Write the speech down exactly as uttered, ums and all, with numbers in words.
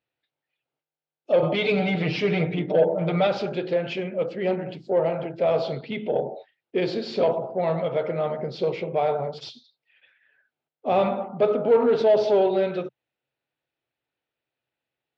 of beating and even shooting people, and the massive detention of three hundred to four hundred thousand people is itself a form of economic and social violence. Um, but the border is also a land of